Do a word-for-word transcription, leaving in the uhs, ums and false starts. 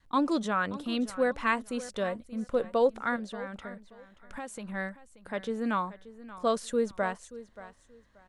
Uncle John Uncle came John to where Patsy stood and put both arms around her, pressing her, crutches and all, close to his breast.